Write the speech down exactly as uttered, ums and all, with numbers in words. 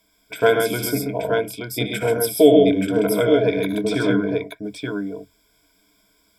translucent, translucent, transformed into an opaque material. material.